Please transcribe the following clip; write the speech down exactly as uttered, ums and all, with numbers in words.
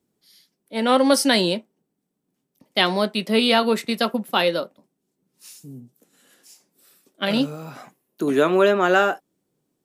Enormous नाहीये. त्यामुळे तिथेही या गोष्टीचा खूप फायदा होतो. आणि तुझ्यामुळे मला